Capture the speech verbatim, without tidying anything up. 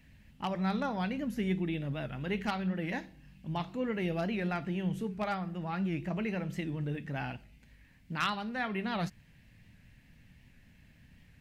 அவர் நல்ல வணிகம் செய்யக்கூடிய நபர். அமெரிக்காவினுடைய மக்களுடைய வரி எல்லாத்தையும் சூப்பராக வந்து வாங்கி கபலீகரம் செய்து கொண்டிருக்கிறார். நான் வந்தேன் அப்படின்னா